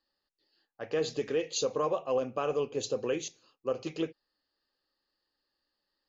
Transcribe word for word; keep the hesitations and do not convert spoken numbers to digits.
Aquest decret s'aprova a l'empara del que estableix l'article